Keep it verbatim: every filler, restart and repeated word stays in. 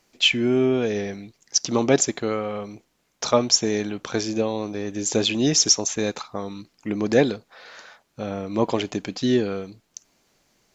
tueux. Et ce qui m'embête, c'est que Trump, c'est le président des, des États-Unis, c'est censé être un- le modèle. Euh, moi, quand j'étais petit, euh,